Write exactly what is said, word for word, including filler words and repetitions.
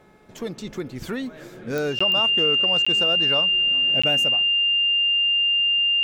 twenty twenty-three. Euh, Jean-Marc, euh, comment est-ce que ça va déjà ? Eh ben ça va.